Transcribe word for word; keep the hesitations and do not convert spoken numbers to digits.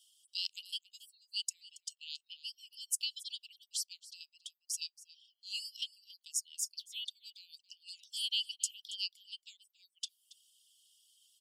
But I think before we dive into that, maybe like let's give a little bit of perspective in terms of you and your business, because we're going to talk about you planning and taking a kind of a return.